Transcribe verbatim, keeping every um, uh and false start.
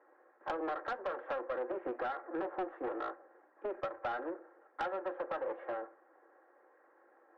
El mercat del sòl per edificar no funciona i, per tant, ha de desaparèixer.